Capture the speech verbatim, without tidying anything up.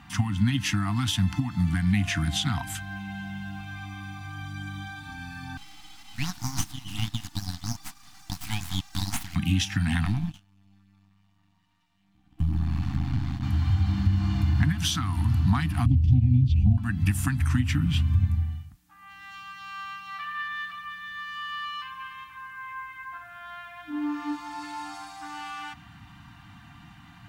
towards nature are less important than nature itself. Eastern animals? And if so, might other planets harbor different creatures?